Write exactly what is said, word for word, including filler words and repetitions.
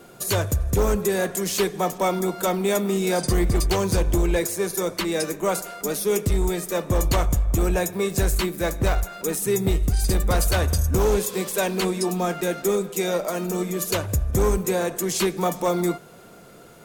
Don't dare to shake my palm, you come near me, I break your bones. I do like say so clear the grass. We're sweaty when step back. Don't like me, just leave like that. When see me, step aside. Low snakes, I know you mother. Don't care, I know you son. Don't dare to shake my palm, you